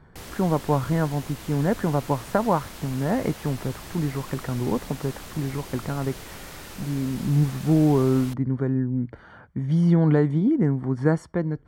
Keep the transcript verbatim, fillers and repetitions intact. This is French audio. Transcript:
plus on va pouvoir réinventer qui on est, plus on va pouvoir savoir qui on est, et puis on peut être tous les jours quelqu'un d'autre, on peut être tous les jours quelqu'un avec des, nouveaux, euh, des nouvelles visions de la vie, des nouveaux aspects de notre